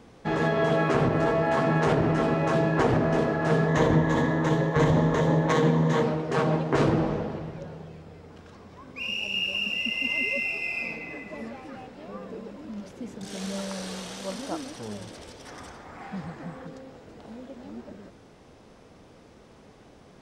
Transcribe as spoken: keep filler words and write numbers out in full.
Mesti sempena World Cup pun.